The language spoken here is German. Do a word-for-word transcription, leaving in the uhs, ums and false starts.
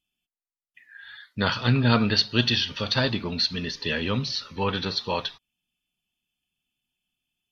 Nach Angaben des britischen Verteidigungsministeriums wurde das Wort